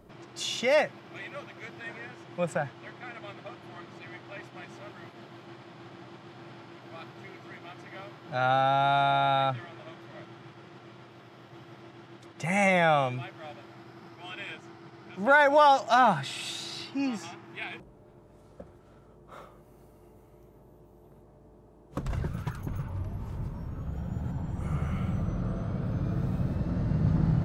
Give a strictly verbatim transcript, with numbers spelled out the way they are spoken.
Shit. Well, you know the good thing is? What's that? They're kind of on the hook for it because they replaced my sunroof about two or three months ago. Uh, I think they're on the hook for it. Damn. My problem. Well, it is. Right, well, oh, jeez. Uh-huh. Yeah. It